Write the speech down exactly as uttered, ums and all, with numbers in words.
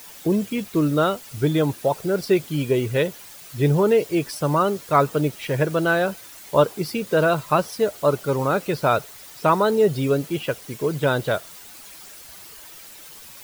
उनकी तुलना William Faulkner से की गई है, जिन्होंने एक समान काल्पनिक शहर बनाया और इसी तरह हास्य और करुणा के साथ सामान्य जीवन की शक्ति को जांचा।